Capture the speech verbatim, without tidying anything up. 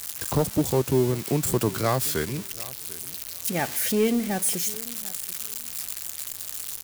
Kochbuchautorin und Fotografin. Ja, vielen herzlichen Dank.